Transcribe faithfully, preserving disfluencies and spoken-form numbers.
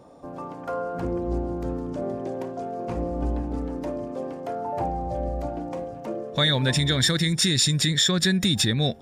欢迎我们的听众收听《戒心经说真谛》节目，